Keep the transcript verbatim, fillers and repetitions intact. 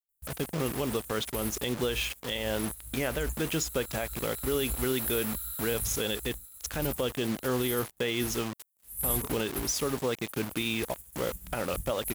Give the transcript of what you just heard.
I think one of, one of the first ones, English, and yeah, they're they're just spectacular. Really, really good riffs, and it, it's kind of like an earlier phase of punk when it, it was sort of like it could be, where, I don't know, it felt like it